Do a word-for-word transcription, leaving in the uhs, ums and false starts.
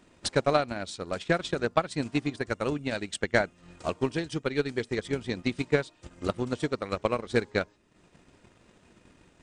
catalanes, la xarxa de Parcs Científics de Catalunya, l'IXPECAT, el Consell Superior d'Investigacions Científiques, la Fundació Catalana per la Recerca